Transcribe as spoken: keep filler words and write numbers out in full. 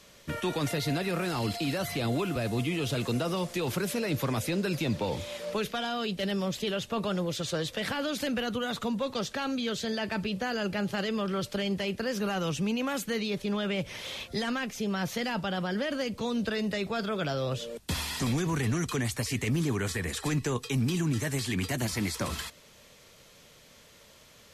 Tu concesionario Renault y Dacia en Huelva y Bollullos al Condado te ofrece la información del tiempo. Pues para hoy tenemos cielos poco nubosos o despejados, temperaturas con pocos cambios. En la capital alcanzaremos los treinta y tres grados, mínimas de diecinueve. La máxima será para Valverde con treinta y cuatro grados. Tu nuevo Renault con hasta siete mil euros de descuento en mil unidades limitadas en stock.